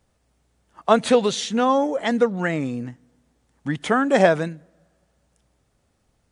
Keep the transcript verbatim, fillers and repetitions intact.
until the snow and the rain return to heaven